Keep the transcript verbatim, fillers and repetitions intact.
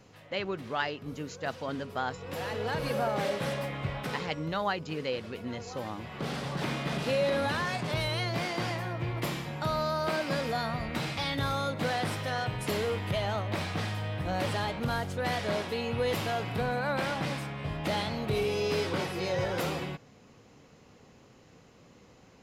They would write and do stuff on the bus. I love you, boys. I had no idea they had written this song. Here I am, all alone and all dressed up to kill. 'Cause I'd much rather be with the girls than be with you.